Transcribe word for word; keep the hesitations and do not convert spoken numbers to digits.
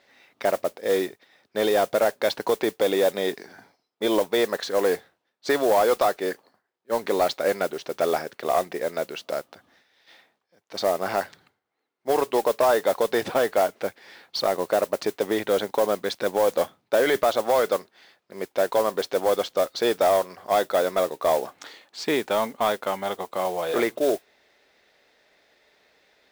Kärpät ei neljää peräkkäistä kotipeliä, niin milloin viimeksi oli sivuaa jotakin jonkinlaista ennätystä tällä hetkellä, anti-ennätystä, että, että saa nähdä, murtuuko taika, kotitaika, että saako Kärpät sitten vihdoin sen kolmen pisteen voiton, tai ylipäänsä voiton, nimittäin kolmen pisteen voitosta, siitä on aikaa jo melko kauan. Siitä on aikaa melko kauan. Ja yli kuu.